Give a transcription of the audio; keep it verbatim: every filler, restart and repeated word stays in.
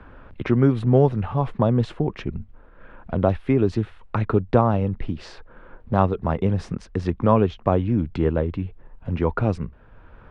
It removes more than half my misfortune, and I feel as if I could die in peace, now that my innocence is acknowledged by you, dear lady, and your cousin.